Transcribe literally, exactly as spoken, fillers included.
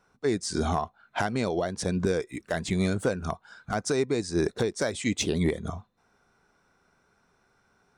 辈子哈还没有完成的感情缘分哈，那这一辈子可以再续前缘哦。